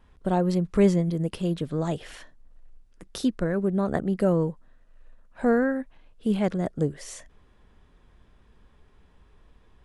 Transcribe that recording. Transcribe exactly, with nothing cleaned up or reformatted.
but I was imprisoned in the cage of life. The keeper would not let me go. Her he had let loose.